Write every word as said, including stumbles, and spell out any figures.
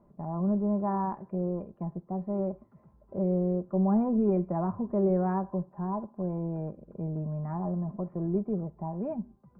Cada uno tiene que, que, que aceptarse eh, como es, y el trabajo que le va a costar pues eliminar a lo mejor celulitis o estar bien.